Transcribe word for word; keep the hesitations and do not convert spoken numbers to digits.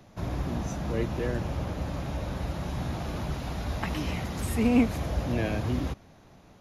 He's right there. I can't see. Yeah, he...